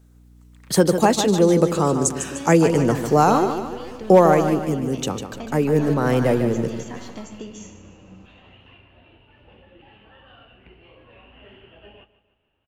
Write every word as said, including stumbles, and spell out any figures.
So the question really becomes, are you in the flow or are you in the junk? Are you in the mind? Are you in the...